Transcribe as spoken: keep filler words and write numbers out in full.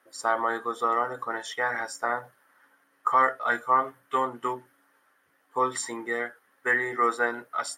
سرمایه‌گذاران کنشگر هستند: کارل آیکان، دون دوک، پول سینگر، بری روزن